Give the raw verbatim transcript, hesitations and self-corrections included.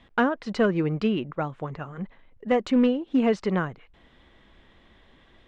I ought to tell you indeed, Ralph went on, that to me he has denied it.